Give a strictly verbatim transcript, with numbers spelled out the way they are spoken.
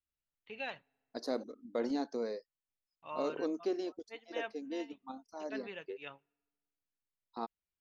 ठीक है। अच्छा, ब- बढ़िया तो है। और और उनके लिए कुछ नॉन वेज नहीं में अब रखेंगे मैं जो मांसाहारी चिकन भी रख आएंगे? दिया हूँ। हाँ,